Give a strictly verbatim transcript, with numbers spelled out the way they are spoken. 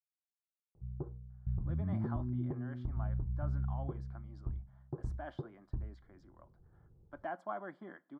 Living a healthy and nourishing life doesn't always come easily, especially in today's crazy world. But that's why we're here, doing